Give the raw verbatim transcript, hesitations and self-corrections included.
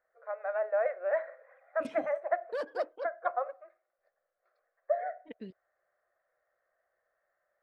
bekommen aber Läuse. Haben wir Eltern bekommen.